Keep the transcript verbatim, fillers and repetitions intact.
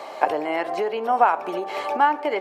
alle energie rinnovabili, ma anche del